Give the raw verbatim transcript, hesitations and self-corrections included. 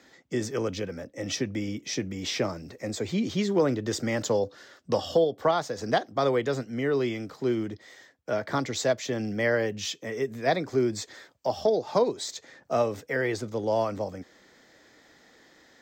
is illegitimate and should be should be shunned. And so he he's willing to dismantle the whole process. And that, by the way, doesn't merely include uh, contraception, marriage. It, that includes a whole host of areas of the law involving